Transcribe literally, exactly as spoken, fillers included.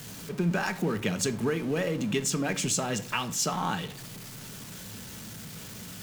Hip and back workouts, a great way to get some exercise outside.